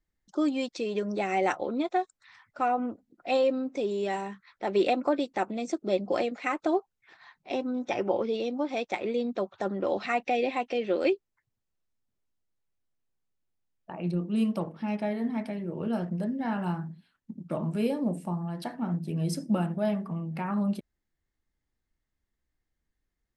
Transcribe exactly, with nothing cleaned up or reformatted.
Cứ duy trì đường dài là ổn nhất á. Không, em thì, à, tại vì em có đi tập nên sức bền của em khá tốt. Em chạy bộ thì em có thể chạy liên tục tầm độ hai cây đến hai cây rưỡi. Chạy được liên tục hai cây đến hai cây rưỡi là tính ra là trộm vía một phần là chắc là chị nghĩ sức bền của em còn cao hơn chị.